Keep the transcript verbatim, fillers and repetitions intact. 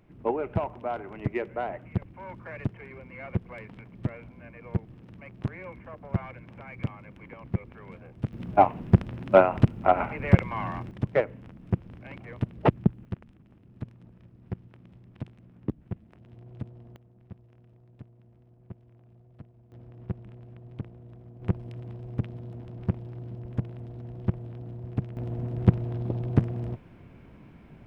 Well, we'll talk about it when you get back. Yeah, full credit to you in the other place, Mister President, and it'll make real trouble out in Saigon if we don't go through with it. Oh, well, uh, I'll be there tomorrow. Okay. Thank you.